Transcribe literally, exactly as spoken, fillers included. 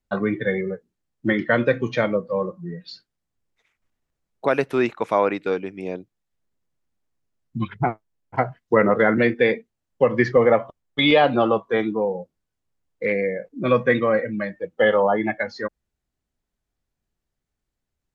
algo increíble. Me encanta escucharlo todos los días. ¿Cuál es tu disco favorito de Luis Miguel? Bueno, realmente por discografía no lo tengo, eh, no lo tengo en mente, pero hay una canción